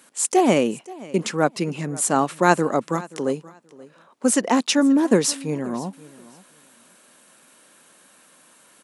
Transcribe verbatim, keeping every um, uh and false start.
Stay, interrupting himself rather abruptly. Was it at your mother's funeral?